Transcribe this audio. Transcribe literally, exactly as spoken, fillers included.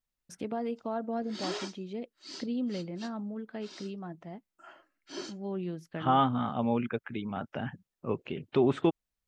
उसके बाद एक और बहुत इंपॉर्टेंट चीज है, क्रीम ले लेना, अमूल का एक क्रीम आता है, वो यूज करना। हाँ हाँ, अमूल का क्रीम आता है। ओके, तो उसको